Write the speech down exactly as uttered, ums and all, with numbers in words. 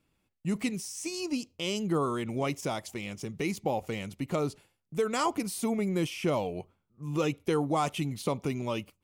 You can see the anger in White Sox fans and baseball fans because they're now consuming this show like they're watching something like